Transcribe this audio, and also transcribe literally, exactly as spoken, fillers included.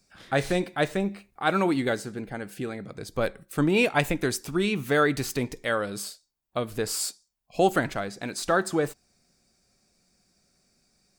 I think, I think, I don't know what you guys have been kind of feeling about this, but for me, I think there's three very distinct eras of this whole franchise. And it starts with